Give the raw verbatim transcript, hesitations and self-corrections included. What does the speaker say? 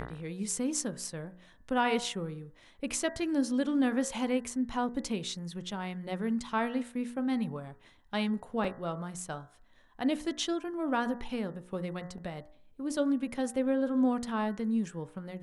to hear you say so, sir, but I assure you, excepting those little nervous headaches and palpitations which I am never entirely free from anywhere, I am quite well myself. And if the children were rather pale before they went to bed, it was only because they were a little more tired than usual from their